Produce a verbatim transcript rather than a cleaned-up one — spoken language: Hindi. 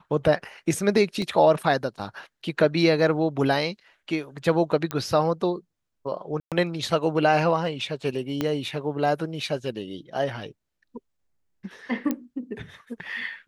होता है। इसमें तो एक चीज का और फायदा था कि कभी अगर वो बुलाएं, कि जब वो कभी गुस्सा हो तो उन्होंने निशा को बुलाया है वहां ईशा चले गई, या ईशा को बुलाया तो निशा चले गई, आय हाय।